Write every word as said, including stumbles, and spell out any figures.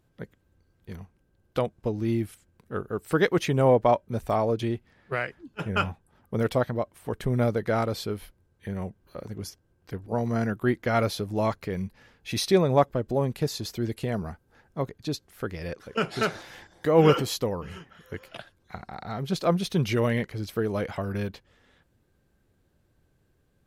like, you know, don't believe or, or forget what you know about mythology. Right. You know, when they're talking about Fortuna, the goddess of, you know, I think it was the Roman or Greek goddess of luck, and she's stealing luck by blowing kisses through the camera. Okay, just forget it. Like, just go with the story. Like, I, I'm just, I'm just enjoying it because it's very lighthearted.